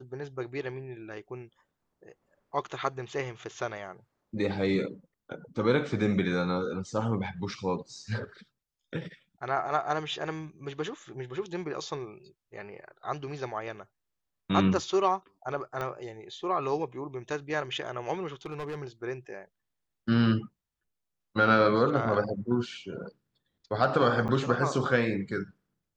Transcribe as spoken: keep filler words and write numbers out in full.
بنسبة كبيرة مين اللي هيكون اكتر حد مساهم في السنة يعني. دي حقيقة. طب ايه رايك في ديمبلي ده؟ انا انا الصراحة ما بحبوش خالص. انا انا انا مش انا مش بشوف مش بشوف ديمبلي اصلا يعني عنده ميزة معينة. حتى امم. السرعة، انا ب- انا يعني السرعة اللي هو بيقول بيمتاز بيها، انا مش انا عمري ما شفت له ان هو بيعمل سبرنت يعني. امم. ما انا بقول لك ما بحبوش، وحتى ما بحبوش، بحسه فبصراحة خاين كده.